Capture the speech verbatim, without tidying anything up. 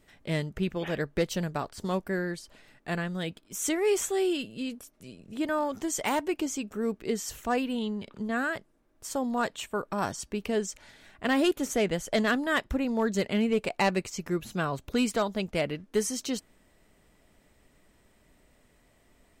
and people that are bitching about smokers. And I'm like, seriously, you, you know, this advocacy group is fighting not so much for us because, and I hate to say this, and I'm not putting words in any of the advocacy group's mouths. Please don't think that. It, this is just